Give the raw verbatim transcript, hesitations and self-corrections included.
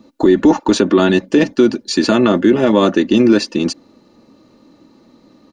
Kui puhkuseplaanid tehtud, siis annab ülevaade kindlasti inspiratsiooni.